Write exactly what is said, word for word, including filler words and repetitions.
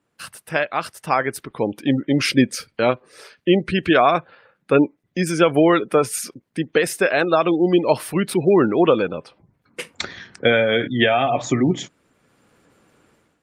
acht Targets bekommt im, im Schnitt, ja, im P P R, dann ist es ja wohl das, die beste Einladung, um ihn auch früh zu holen, oder Lennart? Äh, ja, absolut.